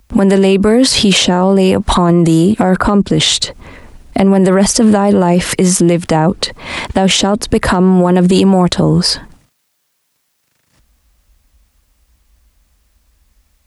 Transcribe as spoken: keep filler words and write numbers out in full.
when the labors he shall lay upon thee are accomplished, and when the rest of thy life is lived out, thou shalt become one of the immortals.